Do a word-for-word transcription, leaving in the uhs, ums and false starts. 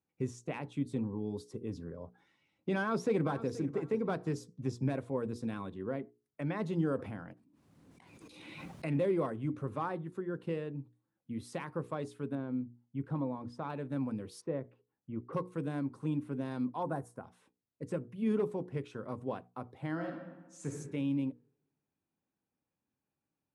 his statutes and rules to Israel. You know, I was thinking about this, and th- think about this, this metaphor, this analogy, right? Imagine you're a parent, and there you are. You provide for your kid, you sacrifice for them, you come alongside of them when they're sick, you cook for them, clean for them, all that stuff. It's a beautiful picture of what? A parent sustaining